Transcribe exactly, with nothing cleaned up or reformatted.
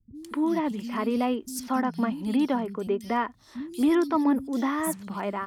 बुढा भिखारीलाई सडकमा हिँडिरहेको देख्दा मेरो त मन उदास भएर